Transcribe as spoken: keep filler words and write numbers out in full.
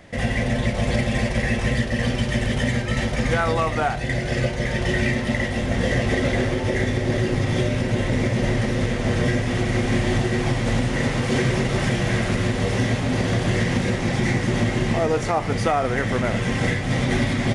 You gotta love that. All right, let's hop inside of here for a minute.